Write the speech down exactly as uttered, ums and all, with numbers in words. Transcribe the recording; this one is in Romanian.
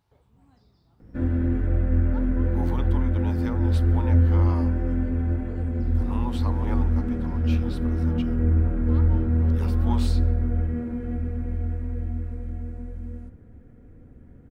Cuvântul lui Dumnezeu ne spune că în întâi Samuel, în capitolul cincisprezece, i-a spus